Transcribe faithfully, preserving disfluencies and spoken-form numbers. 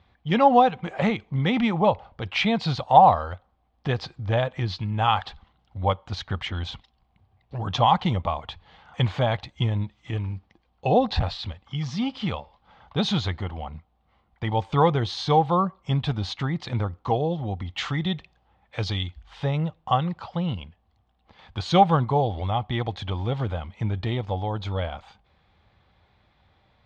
You know what? Hey, maybe it will, but chances are that that is not what the scriptures were talking about. In fact, in in Old Testament, Ezekiel, this is a good one. They will throw their silver into the streets, and their gold will be treated as a thing unclean. The silver and gold will not be able to deliver them in the day of the Lord's wrath.